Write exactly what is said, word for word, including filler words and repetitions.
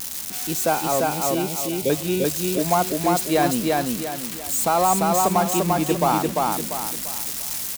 Isa Al-Masih bagi, bagi umat-umat Kristiani. Salam, Salam semakin, semakin di depan. Di depan.